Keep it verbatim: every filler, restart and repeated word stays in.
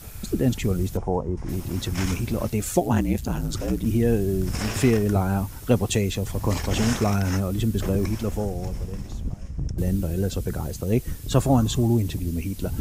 danske journalister får et, et interview med Hitler, og det får han efter, han har skrevet de her øh, ferielejre, reportager fra koncentrationslejrene, og ligesom beskrevet Hitler foråret, hvordan de landte og alle er så begejstrede, ikke? Så får han et solo-interview med Hitler.